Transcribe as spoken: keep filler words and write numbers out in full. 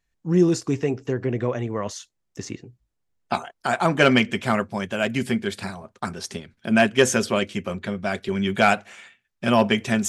realistically think they're going to go anywhere else this season. All right. I, I'm going to make the counterpoint that I do think there's talent on this team. And I guess that's what I keep on coming back to. When you've got an all Big Ten